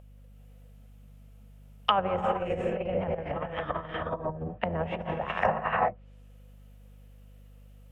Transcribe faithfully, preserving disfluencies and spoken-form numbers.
Obviously, they didn't have their mom home, and now she's back.